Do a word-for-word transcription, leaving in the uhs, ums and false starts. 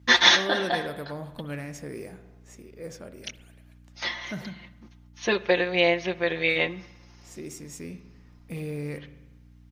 todo lo que, lo que podemos comer en ese día. Sí, eso haría probablemente. Súper bien, súper bien. Sí, sí, sí. Eh,